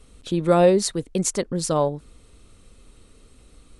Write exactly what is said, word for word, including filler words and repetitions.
She rose with instant resolve.